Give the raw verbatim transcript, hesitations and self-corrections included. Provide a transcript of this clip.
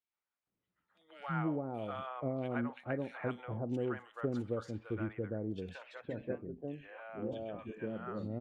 Wow. Wow. Um, I Um, don't I I don't I I have I no have no Friends Friends reference to reference he to he said said that that either. either. ChatGPT? ChatGPT? Yeah, Yeah, yeah. yeah, bro.